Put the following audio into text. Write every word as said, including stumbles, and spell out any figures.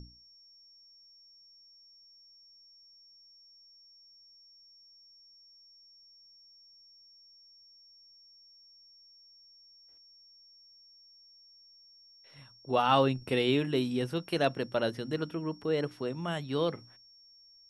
Wow, increíble. Y eso que la preparación del otro grupo era- fue mayor.